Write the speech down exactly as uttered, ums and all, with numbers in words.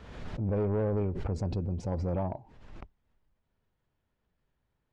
They rarely presented themselves at all.